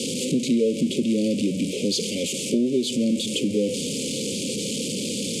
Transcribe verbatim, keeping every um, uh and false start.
completely open to the idea because I've always wanted to work